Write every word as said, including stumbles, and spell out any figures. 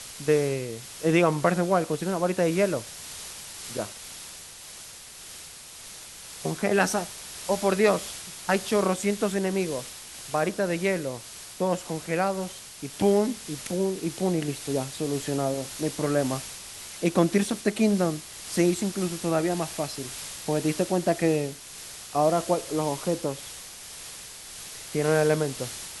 de... Eh, digo, me parece guay. Consigue una varita de hielo. Ya. Congelas a... Oh, por Dios. Hay chorrocientos enemigos. Varita de hielo. Todos congelados. Y pum, y pum, y pum, y listo. Ya, solucionado. No hay problema. Y con Tears of the Kingdom se hizo incluso todavía más fácil. Porque te diste cuenta que ahora los objetos tienen elementos.